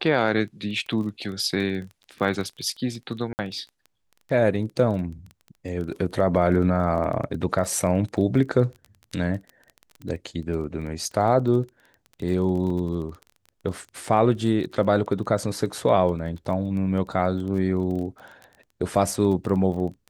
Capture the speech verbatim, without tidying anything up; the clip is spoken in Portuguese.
que é a área de estudo que você faz as pesquisas e tudo mais? Cara, então, eu, eu trabalho na educação pública, né, daqui do, do meu estado. Eu, eu falo de, trabalho com educação sexual, né, então, no meu caso, eu, eu faço, promovo